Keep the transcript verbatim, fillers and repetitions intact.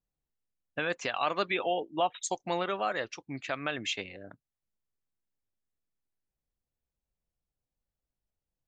Evet ya, arada bir o laf sokmaları var ya, çok mükemmel bir şey ya.